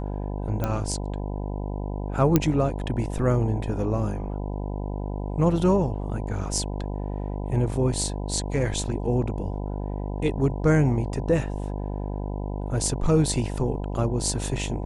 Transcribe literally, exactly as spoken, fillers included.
and asked, "How would you like to be thrown into the lime?" "Not at all," I gasped, in a voice scarcely audible. "It would burn me to death." I suppose he thought I was sufficient